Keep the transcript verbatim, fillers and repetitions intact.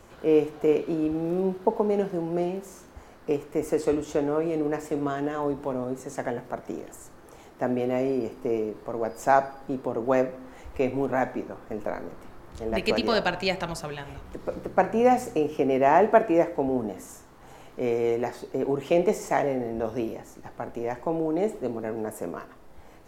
este, y un poco menos de un mes este, se solucionó y en una semana, hoy por hoy, se sacan las partidas. También hay este, por WhatsApp y por web, que es muy rápido el trámite. ¿De actualidad. Qué tipo de partidas estamos hablando? Partidas en general, partidas comunes. Eh, las eh, urgentes salen en dos días, las partidas comunes demoran una semana.